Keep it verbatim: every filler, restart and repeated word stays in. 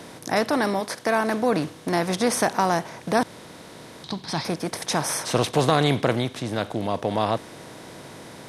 A je to nemoc, která nebolí. Ne vždy se ale dá zachytit včas. S rozpoznáním prvních příznaků má pomáhat